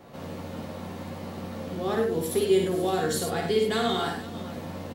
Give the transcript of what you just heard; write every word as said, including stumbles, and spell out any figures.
Water will feed into water, so I did not